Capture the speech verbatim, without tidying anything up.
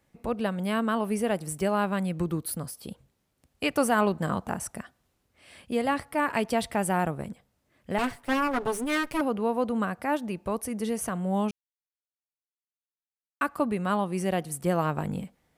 podľa mňa malo vyzerať vzdelávanie budúcnosti? Je to záľudná otázka. Je ľahká aj ťažká zároveň. Ľahká, lebo z nejakého dôvodu má každý pocit, že sa môže. Ako by malo vyzerať vzdelávanie?